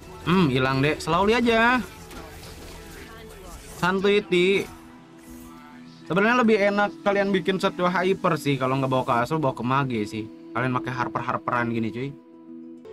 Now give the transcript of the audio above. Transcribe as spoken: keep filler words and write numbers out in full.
Hmm, hilang deh. Slowly aja. Santuy ti. Sebenarnya lebih enak kalian bikin satu hyper sih kalau nggak bawa ke Asur, bawa ke Mage sih. Kalian pakai harper-harperan gini cuy.